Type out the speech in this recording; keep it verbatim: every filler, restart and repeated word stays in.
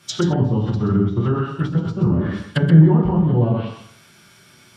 stick on with those conservatives, but they're, they're steps to the right. And, and we are talking about